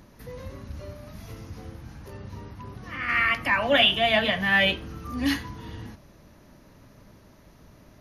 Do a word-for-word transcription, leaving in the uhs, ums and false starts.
啊，狗嚟嘅有人係。